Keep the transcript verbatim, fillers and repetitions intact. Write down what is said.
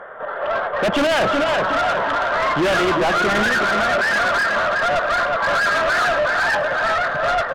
Catch it! You ready? That's